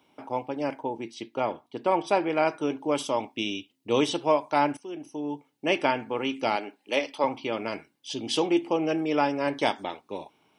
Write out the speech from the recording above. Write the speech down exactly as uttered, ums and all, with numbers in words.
ของพยาธิโควิด สิบเก้า จะต้องใช้เวลาเกินกว่าสองปีโดยเฉพาะการฟื้นฟูในการบริการและท่องเที่ยวนั้นซึ่งทรงฤทธิ์ผลนั้นมีรายงานจากบางกอก